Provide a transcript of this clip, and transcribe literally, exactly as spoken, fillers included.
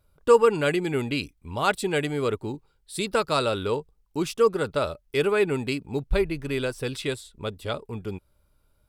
October నడిమి నుండి మార్చి నడిమి వరకు శీతాకాలాల్లో ఉష్ణోగ్రత ఇరవై నుండి ముప్పై డిగ్రీల సెల్సియస్ మధ్య ఉంటుంది.